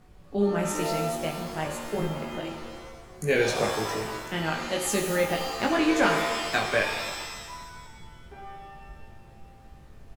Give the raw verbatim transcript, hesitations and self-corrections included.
all my settings back in place automatically. Yeah, that's quite cool too. I know, that's super epic. And what are you driving? Outback.